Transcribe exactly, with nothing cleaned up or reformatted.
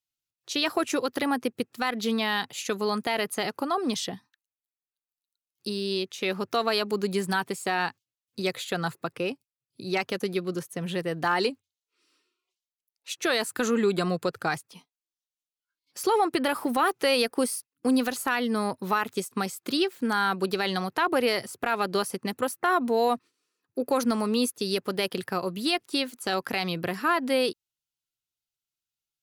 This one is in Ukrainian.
Чи я хочу отримати підтвердження, що волонтери – це економніше? І чи готова я буду дізнатися, якщо навпаки? Як я тоді буду з цим жити далі? Що я скажу людям у подкасті? Словом, підрахувати якусь універсальну вартість майстрів на будівельному таборі справа досить непроста, бо у кожному місті є по декілька об'єктів, це окремі бригади.